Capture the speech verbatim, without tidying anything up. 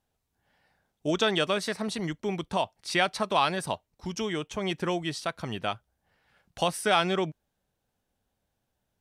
오전 여덟 시 삼십육 분부터 지하차도 안에서 구조 요청이 들어오기 시작합니다. 버스 안으로